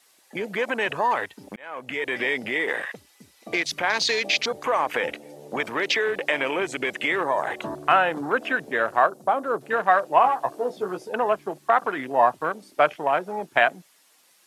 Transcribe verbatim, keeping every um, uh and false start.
You've given it heart. Now get it in gear. It's Passage to Profit with Richard and Elizabeth Gearhart. I'm Richard Gearhart, founder of Gearhart Law, a full-service intellectual property law firm specializing in patent,